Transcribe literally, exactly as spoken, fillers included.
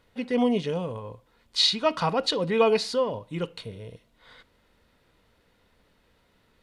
하기 때문이죠. 지가 가봤자 어딜 가겠어. 이렇게.